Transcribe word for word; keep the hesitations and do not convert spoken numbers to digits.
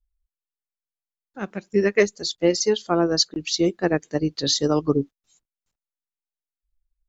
A partir d'aquesta espècie es fa la descripció i caracterització del grup.